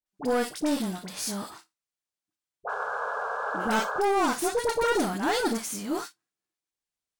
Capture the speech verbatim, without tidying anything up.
こうしているのでしょう。学校は遊ぶところではないのですよ。